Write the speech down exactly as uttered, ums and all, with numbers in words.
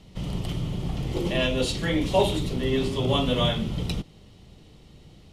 And the string closest to me is the one that I'm